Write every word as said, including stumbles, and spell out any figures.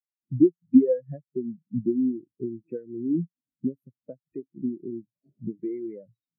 This beer has been brewed in Germany, more specifically in Bavaria.